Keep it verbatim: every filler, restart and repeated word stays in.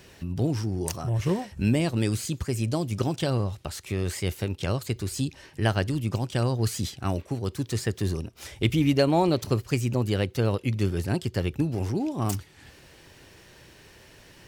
Bonjour. Bonjour. Maire, mais aussi président du Grand Cahors, parce que C F M Cahors, c'est aussi la radio du Grand Cahors aussi. Hein, on couvre toute cette zone. Et puis évidemment, notre président-directeur Hugues Devezin qui est avec nous. Bonjour.